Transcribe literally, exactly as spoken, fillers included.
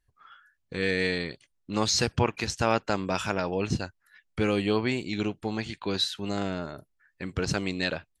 Eh, no sé por qué estaba tan baja la bolsa, pero yo vi y Grupo México es una empresa minera.